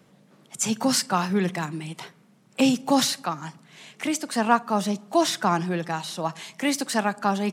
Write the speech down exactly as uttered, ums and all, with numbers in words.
Että se ei koskaan hylkää meitä. Ei koskaan. Kristuksen rakkaus ei koskaan hylkää sua. Kristuksen rakkaus ei